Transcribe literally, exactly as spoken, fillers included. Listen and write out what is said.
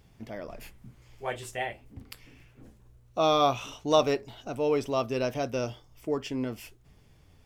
entire life. Why'd you stay? Uh, love it. I've always loved it. I've had the fortune of